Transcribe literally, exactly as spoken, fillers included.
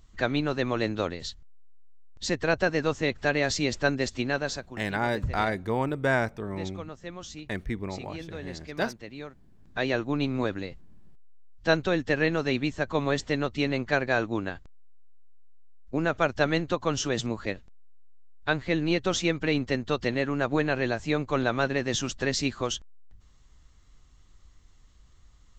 Camino de Molendores. Se trata de doce hectáreas y están destinadas a cultivo de cereal. I go in the bathroom Desconocemos si, and people don't wash siguiendo their el hands. esquema That's... anterior, hay algún inmueble. Tanto el terreno de Ibiza como este no tienen carga alguna. Un apartamento con su exmujer. Ángel Nieto siempre intentó tener una buena relación con la madre de sus tres hijos,